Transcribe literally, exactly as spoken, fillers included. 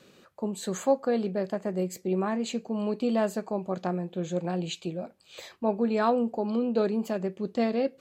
cum sufocă libertatea de exprimare și cum mutilează comportamentul jurnaliștilor. Mogulii au în comun dorința de putere,